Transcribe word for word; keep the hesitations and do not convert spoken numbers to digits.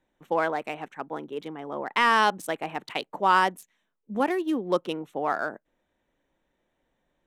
before, like I have trouble engaging my lower abs, like I have tight quads. What are you looking for